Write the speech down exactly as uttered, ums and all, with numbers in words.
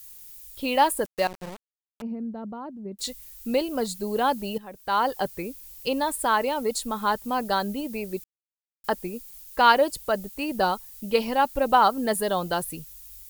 ਖੇੜਾ ਸੱਤਿਆਗ੍ਰਹਿ, ਅਹਿਮਦਾਬਾਦ ਵਿੱਚ ਮਿਲ ਮਜ਼ਦੂਰਾਂ ਦੀ ਹੜਤਾਲ ਅਤੇ ਇਨ੍ਹਾਂ ਸਾਰਿਆਂ ਵਿੱਚ ਮਹਾਤਮਾ ਗਾਂਧੀ ਦੇ ਵਿਚਾਰ ਅਤੇ ਕਾਰਜ ਪੱਧਤੀ ਦਾ ਗਹਿਰਾ ਪ੍ਰਭਾਵ ਨਜ਼ਰ ਆਉਂਦਾ ਸੀ।